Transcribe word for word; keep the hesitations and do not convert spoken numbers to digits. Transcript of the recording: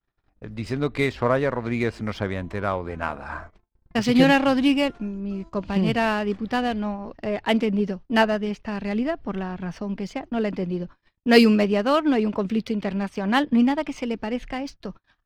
diciendo que Soraya Rodríguez no se había enterado de nada. La señora Rodríguez, mi compañera sí. diputada, no eh, ha entendido nada de esta realidad, por la razón que sea, no la ha entendido. No hay un mediador, no hay un conflicto internacional, no hay nada que se le parezca a esto.